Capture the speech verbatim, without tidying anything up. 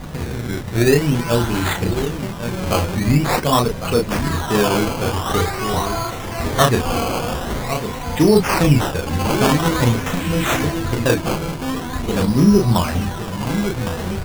Then the elderly said, but these scarlet cloaks still open crystal. Other George Sainstone found on the most note in a mood of mind